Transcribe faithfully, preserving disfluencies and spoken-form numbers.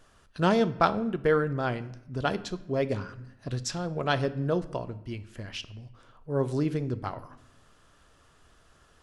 And I am bound to bear in mind that I took Weg on at a time when I had no thought of being fashionable or of leaving the Bower.